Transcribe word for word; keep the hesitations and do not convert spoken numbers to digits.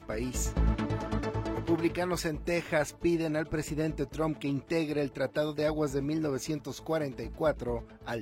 país. Republicanos en Texas piden al presidente Trump que integre el Tratado de Aguas de mil novecientos cuarenta y cuatro al